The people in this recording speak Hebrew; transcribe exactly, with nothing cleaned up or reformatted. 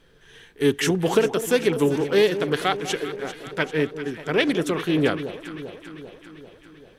כשהוא בוחר את הסגל והוא רואה את המחאה, את הרמי לצורך העניין.